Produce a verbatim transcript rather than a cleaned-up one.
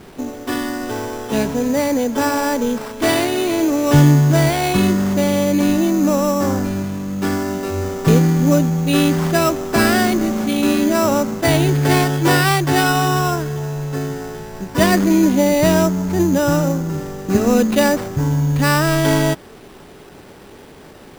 Doesn't anybody stay in one place anymore? It would be so fine to see your face at my door. It doesn't help to know you're just kind.